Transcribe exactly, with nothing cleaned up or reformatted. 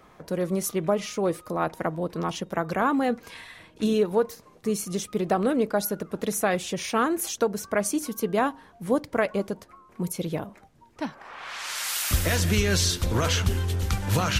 которые внесли большой вклад в работу нашей программы. И вот ты сидишь передо мной, мне кажется, это потрясающий шанс, чтобы спросить у тебя вот про этот материал. Так. эс би эс Russian. Ваш